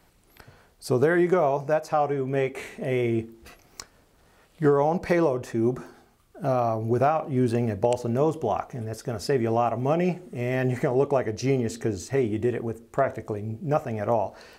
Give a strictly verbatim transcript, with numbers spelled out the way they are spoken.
So there you go. That's how to make a your own payload tube uh, without using a balsa nose block, and that's going to save you a lot of money, and you're going to look like a genius because, hey, you did it with practically nothing at all.